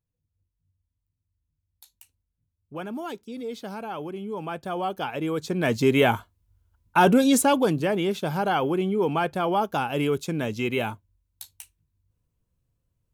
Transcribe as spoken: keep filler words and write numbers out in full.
Wane mawaƙi ne ya shahara a wurin yi wa mata waƙa a arewacin Najeriya? Ado Isa Gwanja ne ya shahara a wurin yi wa mata waƙa a arewacin Najeriya.